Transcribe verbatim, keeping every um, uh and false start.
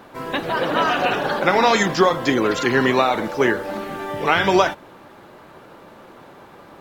And I want all you drug dealers to hear me loud and clear. When I am elected,